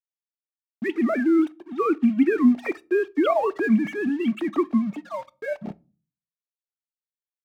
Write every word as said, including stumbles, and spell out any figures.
Mittlerweile sollten wiederum Texte für ausländische linke Gruppen getauft werden.